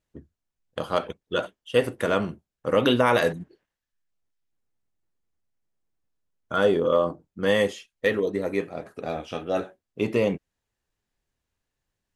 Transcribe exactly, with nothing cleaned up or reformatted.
يا خ... لا، شايف الكلام، الراجل ده على قد. ايوه اه، ماشي، حلوه دي، هجيبها هشغلها. ايه تاني؟